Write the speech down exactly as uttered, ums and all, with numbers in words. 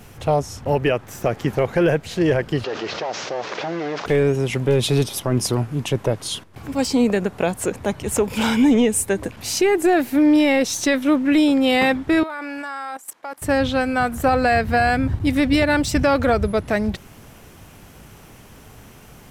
czas. Obiad taki trochę lepszy, jakieś, jakieś ciasto. Żeby siedzieć w słońcu i czytać. Właśnie idę do pracy. Takie są plany niestety. Siedzę w mieście, w Lublinie. Byłam na spacerze nad zalewem i wybieram się do ogrodu botanicznego.